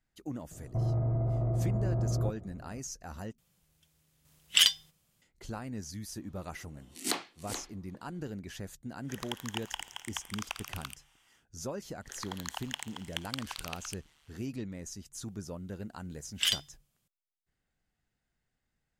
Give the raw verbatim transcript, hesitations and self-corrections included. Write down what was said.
unauffällig. Finder des goldenen Eis erhalten kleine süße Überraschungen. Was in den anderen Geschäften angeboten wird, ist nicht bekannt. Solche Aktionen finden in der Langen Straße regelmäßig zu besonderen Anlässen statt.